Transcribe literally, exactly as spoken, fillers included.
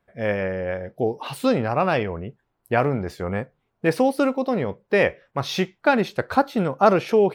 えー、こう、端数にならないようにやるんですよね。で、そうすることによって、まあ、しっかりした価値のある商